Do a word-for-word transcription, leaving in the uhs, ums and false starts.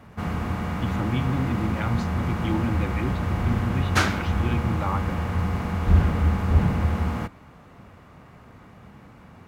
Die Familien in den ärmsten Regionen der Welt befinden sich in einer schwierigen Lage.